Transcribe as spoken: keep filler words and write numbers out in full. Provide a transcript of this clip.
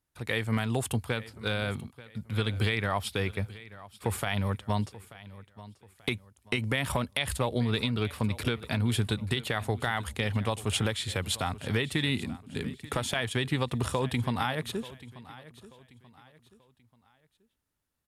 Even mijn loftrompet uh, wil ik breder afsteken voor Feyenoord. Want ik, ik ben gewoon echt wel onder de indruk van die club en hoe ze het dit jaar voor elkaar hebben gekregen met wat voor selecties hebben staan. Weet jullie, qua cijfers, weet jullie wat de begroting van Ajax is?